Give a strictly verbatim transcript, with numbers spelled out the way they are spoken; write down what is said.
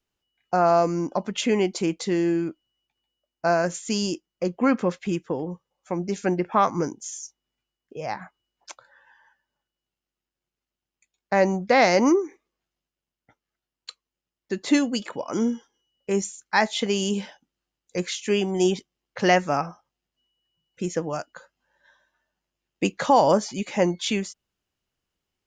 um, opportunity to uh, see a group of people from different departments. Yeah. And then the two-week one is actually extremely clever piece of work, because you can choose